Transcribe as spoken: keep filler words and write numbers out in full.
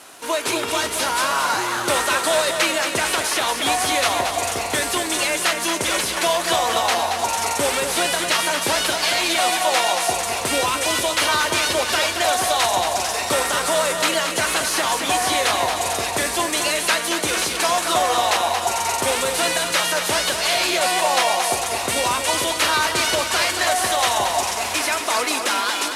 为顾棺材，大闸口的槟榔加上小米酒，原住民的山猪就是狗狗了。我们村长脚上穿着 Air Force， 我阿公说他练过戴勒手。大闸口的槟榔加上小米酒，原住民的山猪就是狗狗了。我们村长脚上穿着 Air Force， 我阿公说他练过戴勒手。一箱保利达。